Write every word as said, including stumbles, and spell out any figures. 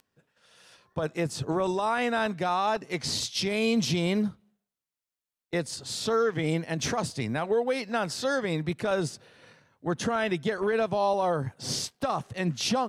But it's relying on God, exchanging, it's serving and trusting. Now, we're waiting on serving because we're trying to get rid of all our stuff and junk